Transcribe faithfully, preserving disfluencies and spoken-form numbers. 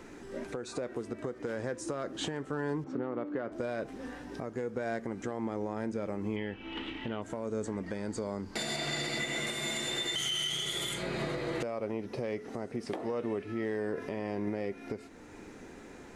First step was to put the headstock chamfer in. So now that I've got that, I'll go back and I've drawn my lines out on here, and I'll follow those on the bandsaw. I need to take my piece of bloodwood here and make the